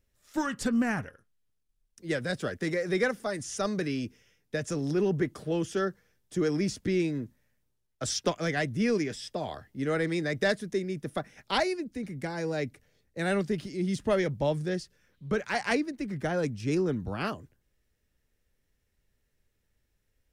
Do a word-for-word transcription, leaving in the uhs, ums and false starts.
for it to matter. Yeah, that's right. They they got to find somebody that's a little bit closer to at least being a star, like ideally a star. You know what I mean? Like that's what they need to find. I even think a guy like, and I don't think he, he's probably above this, but I, I even think a guy like Jaylen Brown.